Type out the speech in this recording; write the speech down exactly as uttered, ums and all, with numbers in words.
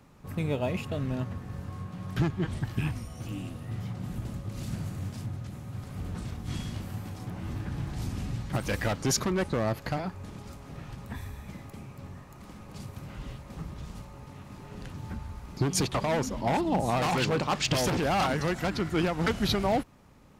Klinge reicht dann mehr. Hat der gerade Disconnect oder A F K? Nutzt sich doch aus. Oh, Ach, ich wollte abstauben. Ja, ich wollte gerade schon so, ich wollte mich schon auf.